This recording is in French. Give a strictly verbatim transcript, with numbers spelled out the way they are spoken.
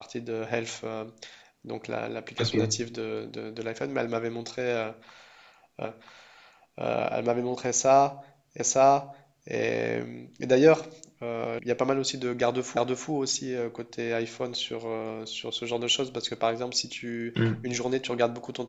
partie de Health, euh, donc la- l'application Ok. native de, de- de l'iPhone, mais elle m'avait montré, euh, euh, euh, elle m'avait montré ça et ça. Et, et d'ailleurs, euh, il y a pas mal aussi de garde-fous, garde-fous aussi euh, côté iPhone sur, euh, sur ce genre de choses, parce que par exemple, si tu Hmm. une journée tu regardes beaucoup ton